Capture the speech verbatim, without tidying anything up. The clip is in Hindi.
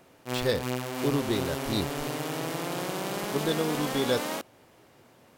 छह उरुबेला तीन। उन दिनों उरुबेला